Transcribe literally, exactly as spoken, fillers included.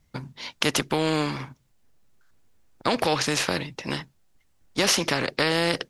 Que é tipo um. É um corte diferente, né? E assim, cara, é.